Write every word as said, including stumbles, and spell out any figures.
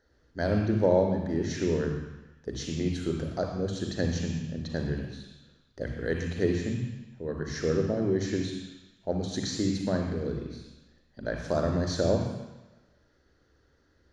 Madame Duval may be assured that she meets with the utmost attention and tenderness, that her education, however short of my wishes, almost exceeds my abilities, and I flatter myself